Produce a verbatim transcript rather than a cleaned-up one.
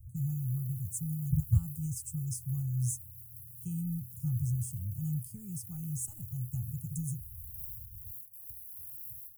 how you worded it, something like the obvious choice was game composition. And I'm curious why you said it like that, because does it